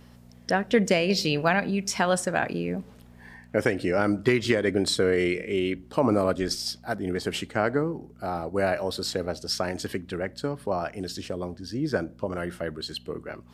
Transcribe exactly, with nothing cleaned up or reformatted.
Doctor Deji, why don't you tell us about you? No, thank you. I'm Deji Adegunsoye, a pulmonologist at the University of Chicago, uh, where I also serve as the scientific director for our interstitial lung disease and pulmonary fibrosis program.